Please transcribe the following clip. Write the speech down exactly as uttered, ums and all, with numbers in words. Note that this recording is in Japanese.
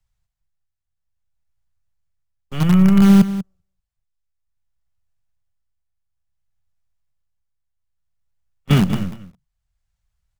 うーん。うんうんうん。